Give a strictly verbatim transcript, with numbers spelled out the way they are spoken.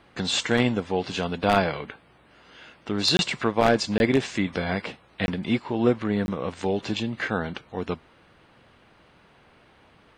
constrain the voltage on the diode. The resistor provides negative feedback and an equilibrium of voltage and current, or the